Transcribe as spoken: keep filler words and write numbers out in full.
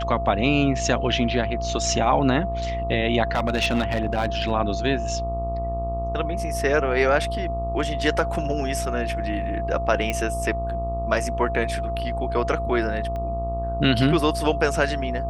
com a aparência, hoje em dia a rede social, né? É, e acaba deixando a realidade de lado às vezes? Sendo bem sincero, eu acho que hoje em dia tá comum isso, né? Tipo, de, de aparência ser mais importante do que qualquer outra coisa, né? Tipo, uhum. o que, que os outros vão pensar de mim, né?